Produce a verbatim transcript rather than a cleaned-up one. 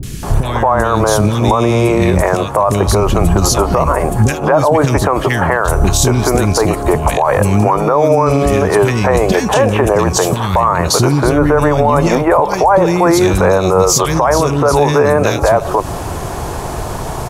requirements, money, money and, and thought that goes into the design. That, that always becomes apparent as soon as things get quiet. When no one is paying attention, everything's fine. But as soon as everyone, you yell quiet please, and the, the silence settles in, and that's what